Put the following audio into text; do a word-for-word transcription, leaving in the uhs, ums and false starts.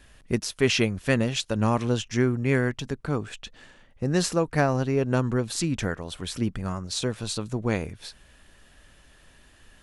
Its fishing finished, the Nautilus drew nearer to the coast. In this locality a number of sea turtles were sleeping on the surface of the waves.